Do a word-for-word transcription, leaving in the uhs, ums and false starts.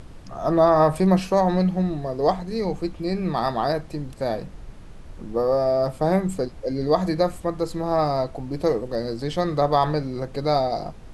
انا في مشروع منهم لوحدي، وفي اتنين مع معايا التيم بتاعي. ب- فاهم، في ال- اللي لوحدي ده في مادة اسمها كمبيوتر اورجانيزيشن، ده بعمل كده